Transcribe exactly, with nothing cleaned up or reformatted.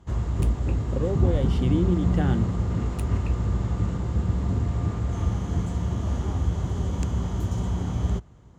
robo ya ishirini ni tano.